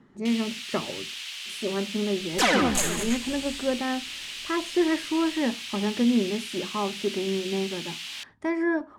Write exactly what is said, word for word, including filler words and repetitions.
软件上找喜欢听的也挺难的，因为他那个歌单，他虽然说是好像根据你的喜好去给你那个的，但是